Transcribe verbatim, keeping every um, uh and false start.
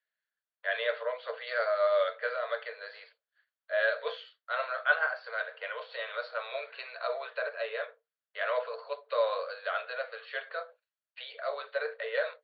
يعني هي فرنسا فيها كذا اماكن لذيذه. آه بص انا من... انا هقسمها لك. يعني بص، يعني مثلا ممكن اول ثلاث ايام، يعني هو في الخطه اللي عندنا في الشركه في اول ثلاث ايام